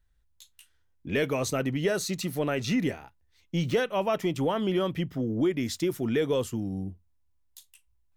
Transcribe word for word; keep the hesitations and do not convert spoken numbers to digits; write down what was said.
Lagos na the biggest city for Nigeria. E get over twenty-one million people wey dey stay for Lagos o.